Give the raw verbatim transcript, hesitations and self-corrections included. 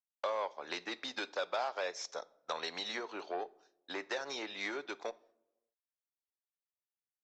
Or, les débits de tabac restent, dans les milieux ruraux, les derniers lieux de consommation.